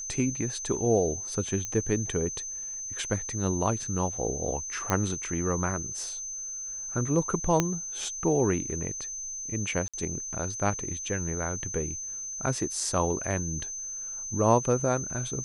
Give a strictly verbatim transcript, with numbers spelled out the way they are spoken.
tedious to all such as dip into it, expecting a light novel or transitory romance, and look upon story in it, interesting as that is generally allowed to be, as its sole end, rather than as the